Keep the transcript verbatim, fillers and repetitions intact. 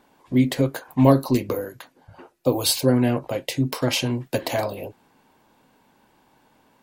retook Markkleeberg, but was thrown out by two Prussian battalions.